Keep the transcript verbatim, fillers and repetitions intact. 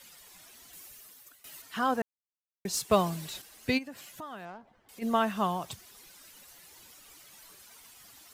How they respond. Be the fire in my heart.